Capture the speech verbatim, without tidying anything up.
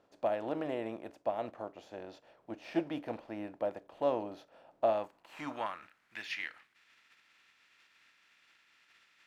It's by eliminating its bond purchases, which should be completed by the close of Q one this year.